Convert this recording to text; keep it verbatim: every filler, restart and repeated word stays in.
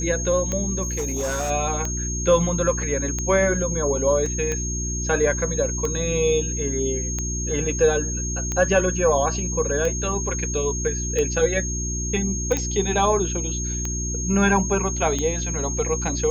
a todo mundo, quería, todo el mundo lo quería en el pueblo, mi abuelo a veces salía a caminar con él, eh, eh, literal, allá lo llevaba sin correa y todo, porque todo, pues, él sabía quién, pues, quién era Horus. Horus no era un perro travieso, no era un perro cansón,